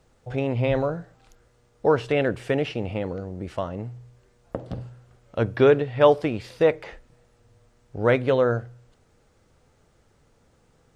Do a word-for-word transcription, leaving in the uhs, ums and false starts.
peen hammer or a standard finishing hammer would be fine. A good, healthy, thick, regular